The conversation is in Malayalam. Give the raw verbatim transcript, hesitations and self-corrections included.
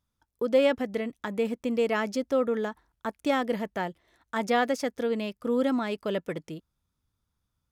ഉദയഭദ്രൻ അദ്ദേഹത്തിന്റെ രാജ്യത്തോടുള്ള അത്യാഗ്രഹത്താൽ അജാതശത്രുവിനെ ക്രൂരമായി കൊലപ്പെടുത്തി.